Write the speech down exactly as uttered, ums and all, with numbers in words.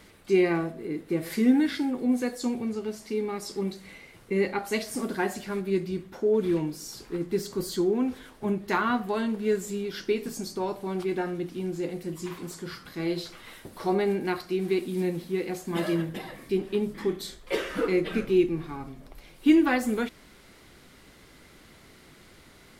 der, der filmischen Umsetzung unseres Themas und äh, ab sechzehn Uhr dreißig haben wir die Podiumsdiskussion und da wollen wir Sie, spätestens dort wollen wir dann mit Ihnen sehr intensiv ins Gespräch kommen, nachdem wir Ihnen hier erstmal den, den Input äh, gegeben haben. Hinweisen möchte